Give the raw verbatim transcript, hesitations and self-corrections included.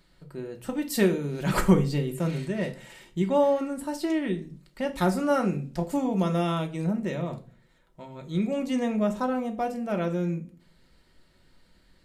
그 초비츠라고 이제 있었는데 이거는 사실 그냥 단순한 덕후 만화긴 한데요. 어, 인공지능과 사랑에 빠진다라는